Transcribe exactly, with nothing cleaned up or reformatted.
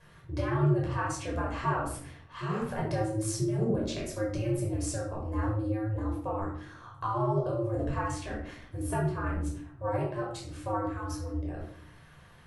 Down the pasture by the house, half a dozen snow witches were dancing in a circle, now near, now far, all over the pasture, and sometimes right up to the farmhouse window.